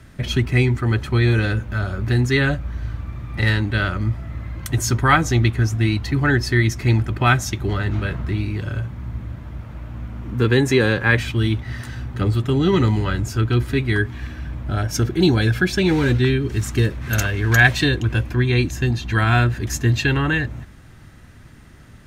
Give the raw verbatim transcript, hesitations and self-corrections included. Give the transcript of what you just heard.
Actually came from a Toyota uh, Venezia, and um, it's surprising because the two hundred series came with the plastic one, but the uh, the Venezia actually comes with the aluminum one, so go figure. Uh, so anyway, the first thing you want to do is get uh, your ratchet with a three eighths inch drive extension on it.